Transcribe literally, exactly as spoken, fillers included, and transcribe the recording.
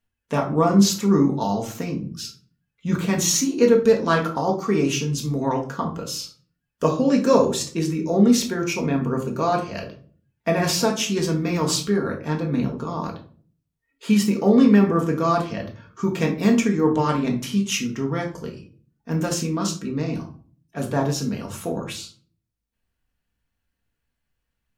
that runs through all things. You can see it a bit like all creation's moral compass. The Holy Ghost is the only spiritual member of the Godhead, and as such he is a male spirit and a male God. He's the only member of the Godhead who can enter your body and teach you directly, and thus he must be male, as that is a male force.